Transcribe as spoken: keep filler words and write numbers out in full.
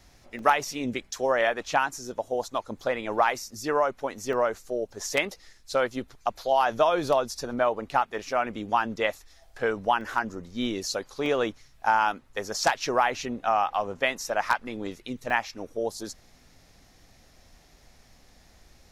In racing in Victoria, the chances of a horse not completing a race, zero point zero four percent. So if you apply those odds to the Melbourne Cup, there should only be one death per one hundred years. So clearly um, there's a saturation uh, of events that are happening with international horses.